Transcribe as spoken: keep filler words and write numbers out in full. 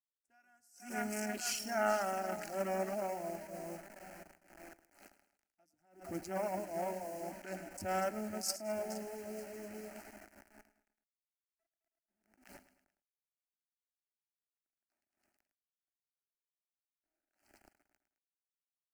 شهر را از هر کجا بهتر بساز